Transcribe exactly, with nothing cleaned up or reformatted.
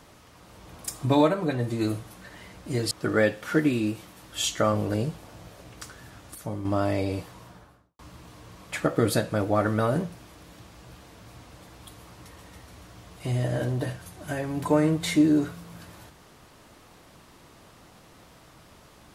But what I'm going to do is the red pretty strongly for my, to represent my watermelon. And I'm going to